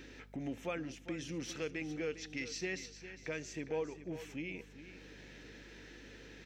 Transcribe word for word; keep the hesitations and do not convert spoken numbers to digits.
com ho fan los països rebenguts que s'és quan se vol ofrir